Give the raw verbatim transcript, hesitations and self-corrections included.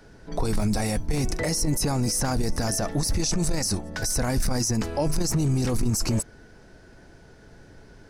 koji vam daje pet esencijalnih savjeta za uspješnu vezu s Raiffeisen obveznim mirovinskim